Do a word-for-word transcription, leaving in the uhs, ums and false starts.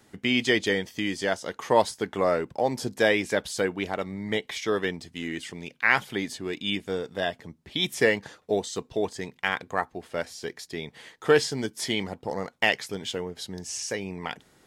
B J J enthusiasts across the globe. On today's episode, we had a mixture of interviews from the athletes who are either there competing or supporting at Grapplefest sixteen. Chris and the team had put on an excellent show with some insane matches.